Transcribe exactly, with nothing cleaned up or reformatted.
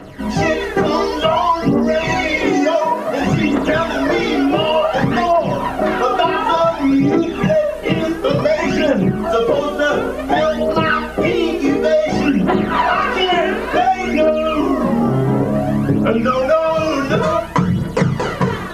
She's a long radio, and she's telling me more and more about some useless information supposed to build my incubation. I can't say no, no, no, no.